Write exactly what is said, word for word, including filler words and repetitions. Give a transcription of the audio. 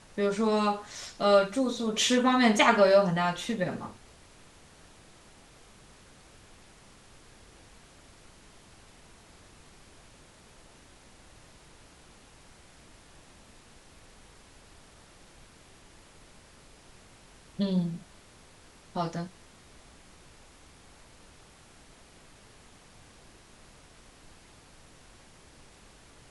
比如说，呃，住宿吃方面价格有很大的区别吗？嗯，好的。